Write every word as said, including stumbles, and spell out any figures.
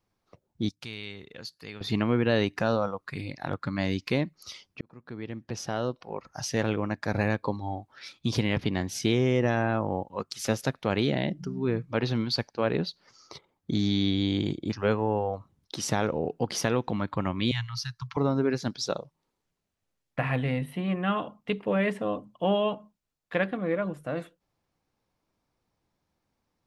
y que, este, digo, si no me hubiera dedicado a lo que, a lo que me dediqué, yo creo que hubiera empezado por hacer alguna carrera como ingeniería financiera o, o quizás hasta actuaría, ¿eh? Tuve varios amigos actuarios y, y luego quizá, o, o quizá algo como economía, no sé, ¿tú por dónde hubieras empezado? Dale, sí, no, tipo eso. O creo que me hubiera gustado